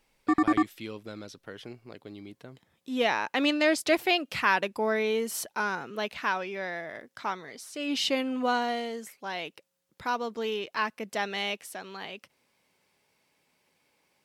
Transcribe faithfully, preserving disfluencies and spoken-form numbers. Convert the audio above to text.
how you feel of them as a person, like when you meet them? Yeah, I mean, there's different categories, um, like how your conversation was, like probably academics and like